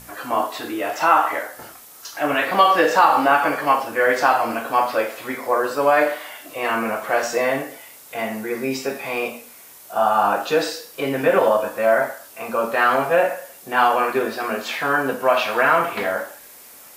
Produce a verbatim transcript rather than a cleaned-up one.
come up to the uh, top here. And when I come up to the top, I'm not going to come up to the very top, I'm going to come up to like three quarters of the way, and I'm going to press in and release the paint uh, just in the middle of it there and go down with it. Now what I'm going to do is I'm going to turn the brush around here